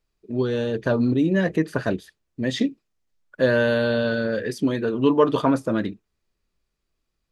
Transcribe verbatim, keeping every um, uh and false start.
وتمرينه كتف خلفي. ماشي. آه اسمه ايه ده، دول برضو خمس تمارين.